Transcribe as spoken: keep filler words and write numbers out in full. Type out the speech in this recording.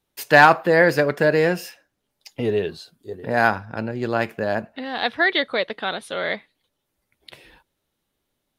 stout there. Is that what that is? It is. It is. Yeah, I know you like that. Yeah, I've heard you're quite the connoisseur.